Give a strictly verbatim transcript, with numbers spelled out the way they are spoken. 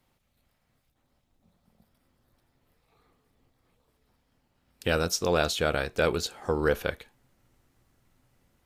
Yeah, that's The Last Jedi. That was horrific.